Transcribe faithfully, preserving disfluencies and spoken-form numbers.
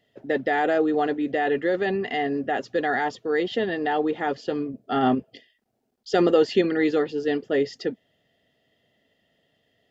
the data. We want to be data driven, and that's been our aspiration. And now we have some um, some of those human resources in place to